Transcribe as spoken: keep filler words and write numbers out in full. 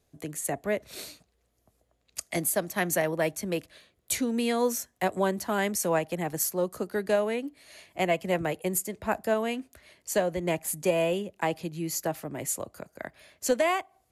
something separate. And sometimes I would like to make two meals at one time so I can have a slow cooker going and I can have my Instant Pot going. So the next day I could use stuff from my slow cooker. So that